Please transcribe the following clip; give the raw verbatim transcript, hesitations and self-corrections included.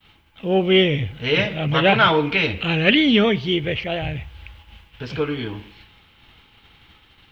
Dove? Eh? Ma non ha anche? Alla linea chi pescare? Pesca lui.